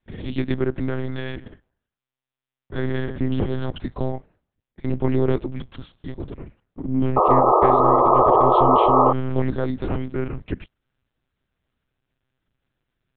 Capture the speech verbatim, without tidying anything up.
γιατί πρέπει να είναι ε, ένα οπτικό. Είναι πολύ ωραίο το Bluetooth γενικότερα. Ναι, και παίζει να μην το Samsung πολύ καλύτερα.